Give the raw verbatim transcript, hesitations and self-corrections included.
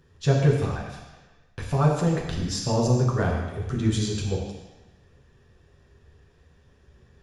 Chapter five. A five-franc piece falls on the ground and produces a tumult.